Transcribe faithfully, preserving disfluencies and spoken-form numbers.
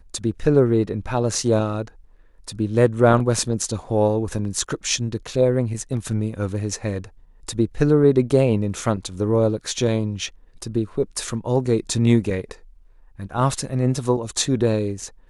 to be pilloried in Palace Yard, to be led round Westminster Hall with an inscription declaring his infamy over his head, to be pilloried again in front of the Royal Exchange, to be whipped from Aldgate to Newgate, and after an interval of two days